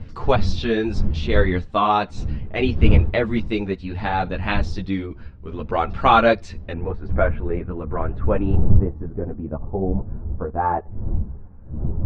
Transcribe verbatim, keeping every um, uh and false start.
questions, share your thoughts, anything and everything that you have that has to do with LeBron product, and most especially the LeBron twenty. This is going to be the home for that.